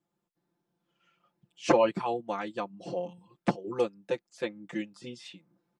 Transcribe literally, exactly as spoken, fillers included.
在購買任何討論的證券之前